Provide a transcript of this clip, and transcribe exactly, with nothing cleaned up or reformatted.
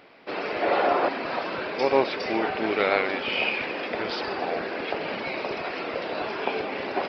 Foros Culturais de São Paulo.